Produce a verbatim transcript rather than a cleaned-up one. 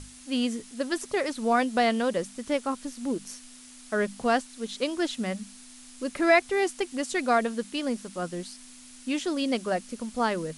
These, the visitor is warned by a notice to take off his boots, a request which Englishmen, with characteristic disregard of the feelings of others, usually neglect to comply with.